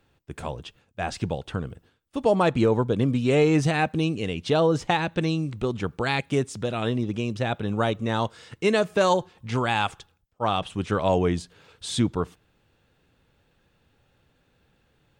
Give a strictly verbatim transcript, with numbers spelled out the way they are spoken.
the college basketball tournament. Football might be over, but N B A is happening, N H L is happening. Build your brackets, bet on any of the games happening right now. N F L draft props, which are always super fun.